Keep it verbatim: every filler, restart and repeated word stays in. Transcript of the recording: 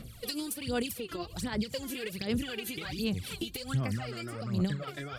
Yo tengo un frigorífico, o sea, yo tengo un frigorífico, hay un frigorífico allí y tengo una no, caja no, de leche no, no, con mi nombre. Eva, Eva,